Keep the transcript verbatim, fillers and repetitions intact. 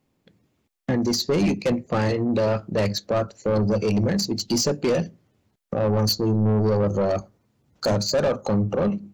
And this way you can find uh, the X path for the elements which disappear uh, once we move our uh, cursor or control